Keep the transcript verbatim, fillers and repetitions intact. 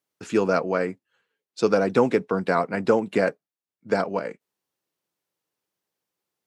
to feel that way so that I don't get burnt out and I don't get that way.